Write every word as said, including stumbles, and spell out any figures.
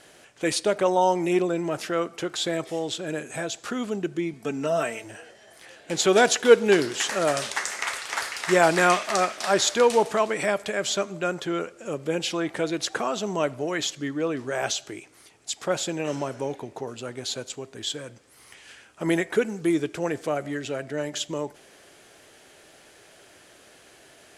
They stuck a long needle in my throat, took samples, and it has proven to be benign. And so that's good news. Uh, yeah, now, uh, I still will probably have to have something done to it eventually because it's causing my voice to be really raspy. It's pressing in on my vocal cords. I guess that's what they said. I mean, it couldn't be the twenty-five years I drank, smoked,